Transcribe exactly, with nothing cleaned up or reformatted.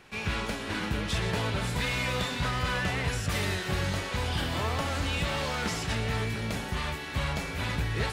Don't you wanna feel my skin on your skin?